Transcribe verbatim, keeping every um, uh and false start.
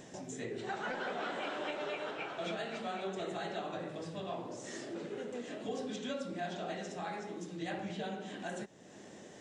zählt. Wahrscheinlich waren wir unserer Zeit da aber etwas voraus. Große Bestürzung herrschte eines Tages in unseren Lehrbüchern, als